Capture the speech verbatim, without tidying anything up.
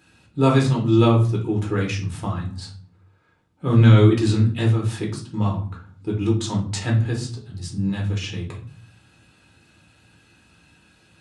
Love is not love that alteration finds. Oh no, it is an ever-fixed mark that looks on tempest and is never shaken.